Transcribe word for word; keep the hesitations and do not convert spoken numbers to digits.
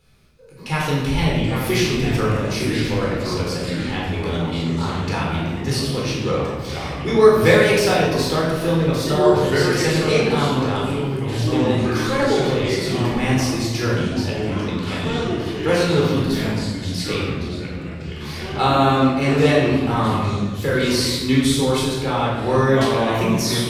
Kathleen Kennedy officially confirmed that she was for it for Senator Anthony Gunn in Onondaga. This is what she wrote. We were very excited to start the filming of Star Wars Episode eight in Onondaga. It has been an incredible place to commence this journey, said Kathleen Kennedy, president of Lucasfilm statement. Um, and then um, various news sources got word, uh, I think it's